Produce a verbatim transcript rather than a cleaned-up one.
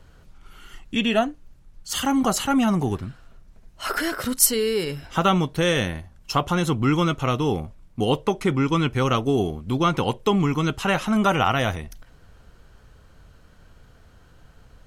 일이란 사람과 사람이 하는 거거든. 아, 그야 그렇지. 하다못해 좌판에서 물건을 팔아도 뭐 어떻게 물건을 배우라고 누구한테 어떤 물건을 팔아야 하는가를 알아야 해.